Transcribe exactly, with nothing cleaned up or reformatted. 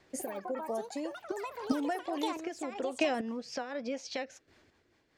रायपुर पहुंची। मुंबई पुलिस के सूत्रों के अनुसार जिस शख्स